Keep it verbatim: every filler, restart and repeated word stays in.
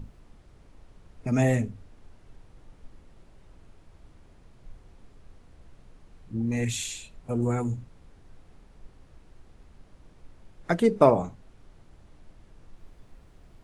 تمام. ماشي، حلو أوي. أكيد طبعا.